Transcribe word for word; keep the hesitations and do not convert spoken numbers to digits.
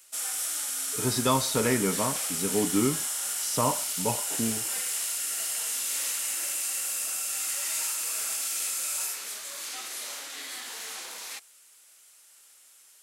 Résidence Soleil Levant, zéro deux, cent Morcourt.